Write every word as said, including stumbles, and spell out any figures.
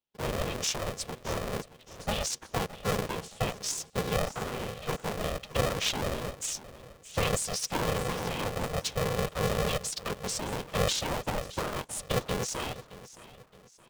Related shots with the Please click here to fix your eye hyperlink error showings. Francisco Ferrer will return on the next episode and share their thoughts and insight.